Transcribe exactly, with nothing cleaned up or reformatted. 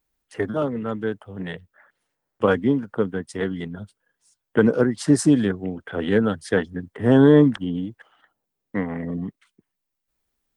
제가 남배 돈에 바긴 그거가 제비나 저는 어르치실이고 다 예나 차이는 대행기 음